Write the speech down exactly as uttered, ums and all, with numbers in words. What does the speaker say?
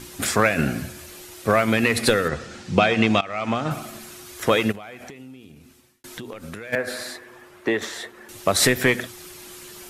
friend, Prime Minister Bainimarama, for inviting me to address this Pacific